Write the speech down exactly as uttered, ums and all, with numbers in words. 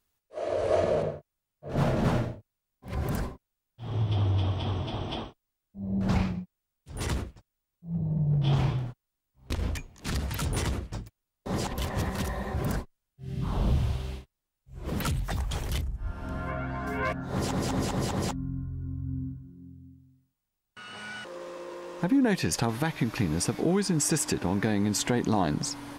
Have you noticed how vacuum cleaners have always insisted on going in straight lines?